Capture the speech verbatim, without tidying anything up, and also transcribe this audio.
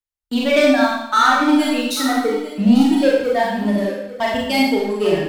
ഇവിടെ നാം ആധുനിക വീക്ഷണത്തിൽ നീതി ലഭ്യത എന്നത് പഠിക്കാൻ പോവുകയാണ്.